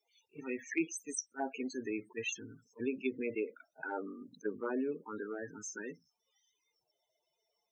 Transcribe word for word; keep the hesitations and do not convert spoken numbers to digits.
If I fix this back into the equation, will it give me the um, the value on the right hand side?